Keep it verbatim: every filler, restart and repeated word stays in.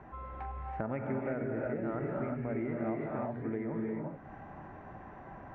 செம க்யூட்டாக இருந்துச்சு. ஆன் ஸ்க்ரீன் மாதிரியே ஆஃப் ஸ்க்ரீன்ஸ்குள்ளேயும்